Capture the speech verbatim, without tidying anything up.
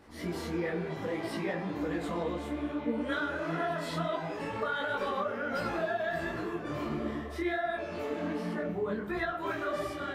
Si siempre y siempre sos una razón para volver, siempre se vuelve a Buenos Aires.